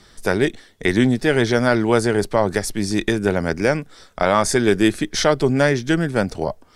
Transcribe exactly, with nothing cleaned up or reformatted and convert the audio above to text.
installée et l'unité régionale Loisirs et Sports Gaspésie-Île-de-la-Madeleine a lancé le défi Château de neige deux mille vingt-trois.